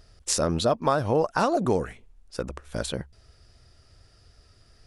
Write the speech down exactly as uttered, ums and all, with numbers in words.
"Sums up my whole allegory," said the professor.